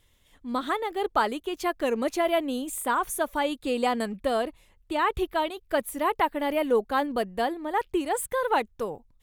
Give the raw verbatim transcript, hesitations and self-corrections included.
महानगरपालिकेच्या कर्मचाऱ्यांनी साफसफाई केल्यानंतर त्या ठिकाणी कचरा टाकणाऱ्या लोकांबद्दल मला तिरस्कार वाटतो.